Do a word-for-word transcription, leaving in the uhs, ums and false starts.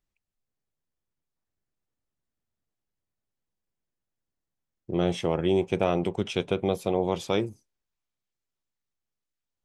ماشي، وريني كده عندكم تيشيرتات مثلا اوفر سايز.